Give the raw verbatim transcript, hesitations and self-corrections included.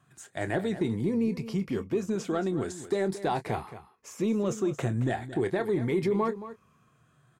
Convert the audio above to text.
and everything you need to keep your business running with Stamps dot com. Seamlessly connect with every major market.